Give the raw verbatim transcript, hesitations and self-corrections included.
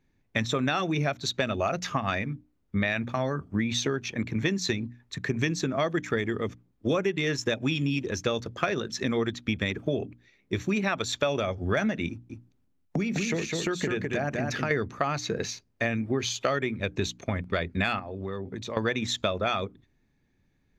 And so now we have to spend a lot of time, manpower, research, and convincing to convince an arbitrator of what it is that we need as Delta pilots in order to be made whole. If we have a spelled out remedy, we've, we've short-circuited short that, that entire process, and we're starting at this point right now where it's already spelled out.